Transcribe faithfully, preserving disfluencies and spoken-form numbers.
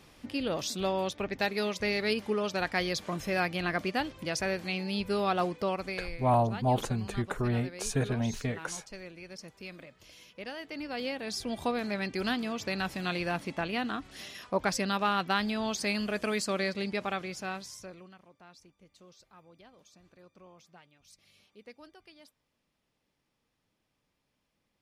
Tranquilos, los propietarios de vehículos de la calle Espronceda aquí en la capital. Ya se ha detenido al autor de While Molten to create certainly fix. Del diez de septiembre. Era detenido ayer, es un joven de veintiún años de nacionalidad italiana. Ocasionaba daños en retrovisores, limpiaparabrisas, lunas rotas y techos abollados, entre otros daños. Y te cuento que ya está